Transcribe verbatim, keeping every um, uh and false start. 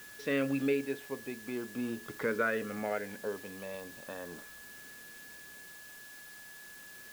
Saying we made this for Big Beard B because I am a modern urban man, and